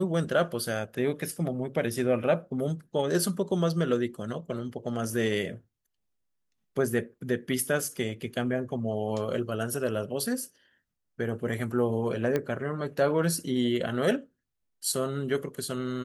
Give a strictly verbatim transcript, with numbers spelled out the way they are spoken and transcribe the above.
muy buen trap, o sea, te digo que es como muy parecido al rap, como un, como- es un poco más melódico, ¿no? Con un poco más de, pues de, de pistas que, que cambian como el balance de las voces. Pero, por ejemplo, Eladio Carrión, Mike Towers y Anuel son, yo creo que son